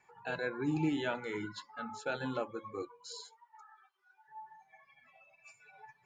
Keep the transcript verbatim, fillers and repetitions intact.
at a really young age and fell in love with books.